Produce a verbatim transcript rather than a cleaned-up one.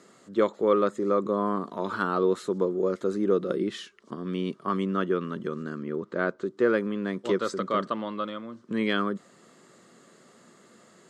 gyakorlatilag a, a hálószoba volt az iroda is, ami, ami nagyon-nagyon nem jó. Tehát, hogy tényleg mindenképp... Pont ezt szerintem... akartam mondani amúgy. Igen, hogy